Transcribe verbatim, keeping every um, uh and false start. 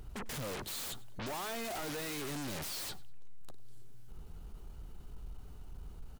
coats. Why are they in this?